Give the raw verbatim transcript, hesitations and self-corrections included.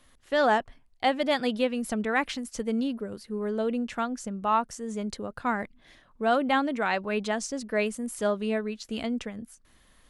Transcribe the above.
Philip, evidently giving some directions to the Negroes who were loading trunks and boxes into a cart, rode down the driveway just as Grace and Sylvia reached the entrance.